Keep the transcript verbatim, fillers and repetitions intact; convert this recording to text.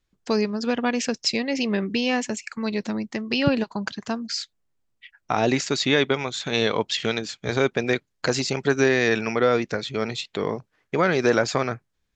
Podemos ver varias opciones y me envías, así como yo también te envío y lo concretamos. Ah, listo, sí, ahí vemos eh, opciones. Eso depende, casi siempre es del número de habitaciones y todo. Y bueno, y de la zona.